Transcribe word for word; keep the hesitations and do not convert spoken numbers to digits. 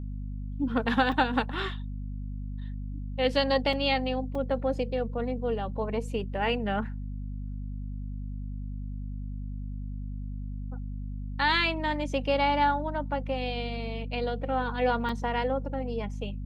Eso no tenía ni un punto positivo por ningún lado, pobrecito. Ay, no. Ay, no, ni siquiera era uno para que el otro a- lo amasara al otro y así.